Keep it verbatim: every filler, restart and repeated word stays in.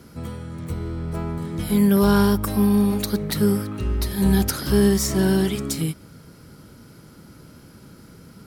Une loi contre toute notre solitude.